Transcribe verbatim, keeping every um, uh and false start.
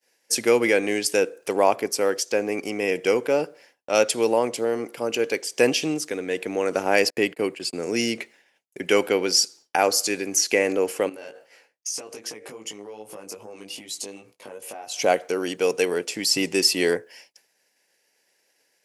ago, we got news that the Rockets are extending Ime Udoka uh, to a long-term contract extension. It's going to make him one of the highest-paid coaches in the league. Udoka was ousted in scandal from that Celtics head coaching role, finds a home in Houston, kind of fast-tracked their rebuild. They were a two seed this year.